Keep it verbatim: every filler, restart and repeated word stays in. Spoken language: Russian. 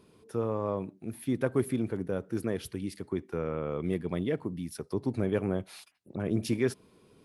фи, такой фильм, когда ты знаешь, что есть какой-то мегаманьяк-убийца, то тут, наверное, интерес